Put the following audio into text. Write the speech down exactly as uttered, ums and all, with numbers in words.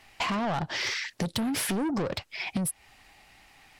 power that don't feel good. And